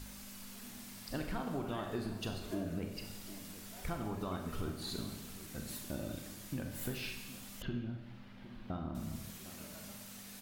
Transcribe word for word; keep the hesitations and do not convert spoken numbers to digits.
And a carnivore diet isn't just all meat. Carnivore diet includes um, it's, uh, you know, fish, tuna, um,